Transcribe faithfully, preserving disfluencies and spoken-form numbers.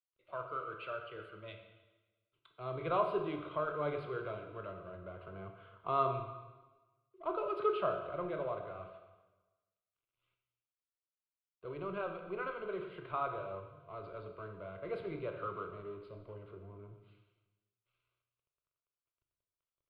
Parker or Chark here for me. Um, we could also do Cart. Well, I guess we're done. We're done running back for now. Um, I'll go. Let's go Chark. I don't get a lot of Goff. So we don't have we don't have anybody for Chicago as as a bring back. I guess we could get Herbert maybe at some point if we wanted.